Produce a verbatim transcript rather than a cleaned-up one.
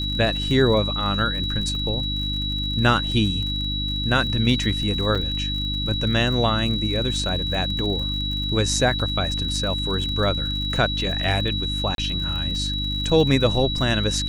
that hero of honor and principle. Not he, not Dmitri Fyodorovich, but the man lying the other side of that door, who has sacrificed himself for his brother, Katya added with flashing eyes, told me the whole plan of escape